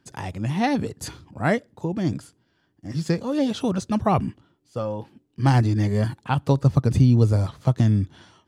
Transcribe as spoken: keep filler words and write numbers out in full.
I can have it, right? Cool beans. And she said, oh, yeah, sure, that's no problem. So, mind you, nigga, I thought the fucking tea was a fucking